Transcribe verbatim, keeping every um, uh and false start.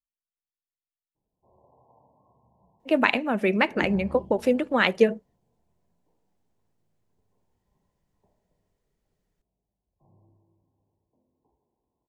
Cái bản mà remake lại những của bộ phim nước ngoài chưa?